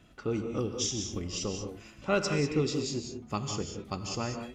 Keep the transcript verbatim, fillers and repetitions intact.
可以二次回收。它的材质特性是防水、防摔、